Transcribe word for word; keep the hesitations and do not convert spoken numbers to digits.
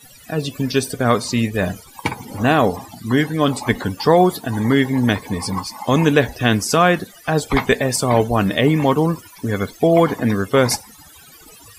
as you can just about see there. Now, moving on to the controls and the moving mechanisms. On the left hand side, as with the S R one A model, we have a forward and reverse